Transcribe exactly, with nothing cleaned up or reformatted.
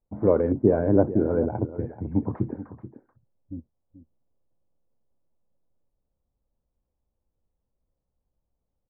Florencia es la ciudad del arte, sí, un poquito, un poquito.